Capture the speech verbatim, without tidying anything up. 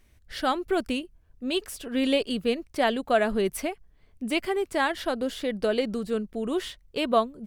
সম্প্রতি, mixed relay event চালু করা হয়েছে, যেখানে চার সদস্যের দলে দুজন পুরুষ এবং